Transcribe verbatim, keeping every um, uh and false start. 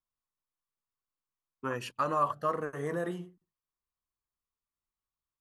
ماشي، انا هختار هنري.